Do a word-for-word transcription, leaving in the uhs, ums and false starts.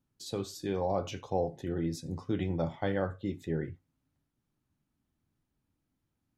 sociological theories, including the hierarchy theory.